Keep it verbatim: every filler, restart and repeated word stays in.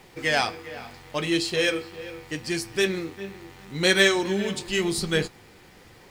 गया और ये शेर कि जिस दिन मेरे उरूज की उसने